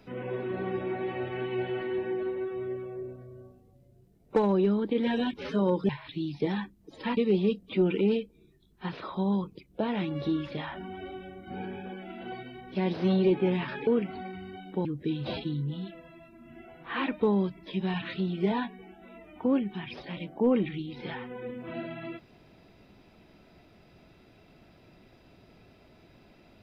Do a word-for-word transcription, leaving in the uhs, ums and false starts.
با یاد لبت ساقی ریزد، سر به یک جرعه از خاک برانگیزد. گر زیر درخت گل با و بنشینی، هر باد که برخیزد گل بر سر گل ریزد.